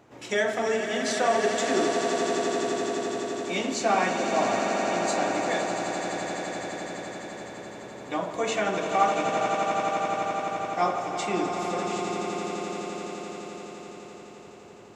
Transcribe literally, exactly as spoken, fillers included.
Carefully install the tube inside the bar, inside the grip. Don't push on the caulking button. Help the tube first.